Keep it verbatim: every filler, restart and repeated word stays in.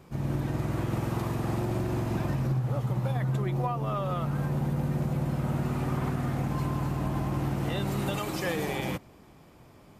Welcome back to Iguala in the noche.